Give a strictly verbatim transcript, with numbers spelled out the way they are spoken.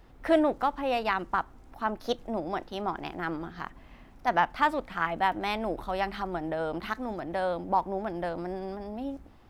คือหนูก็พยายามปรับความคิดหนูเหมือนที่หมอแนะนำอะค่ะแต่แบบถ้าสุดท้ายแบบแม่หนูเขายังทำเหมือนเดิมทักหนูเหมือนเดิมบอกหนูเหมือนเดิมมันมันไม่